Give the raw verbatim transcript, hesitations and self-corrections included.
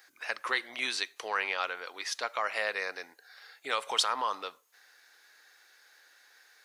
had great music pouring out of it. We stuck our head in, and, you know, of course, I'm on the